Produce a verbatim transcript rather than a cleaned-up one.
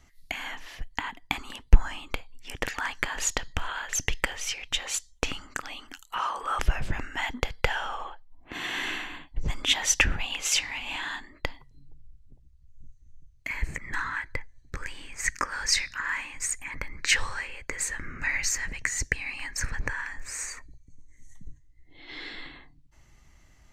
If at any point you'd like us to pause because you're just tingling all over from head to toe, then just raise your hand. If not, please close your eyes and enjoy this immersive experience with us.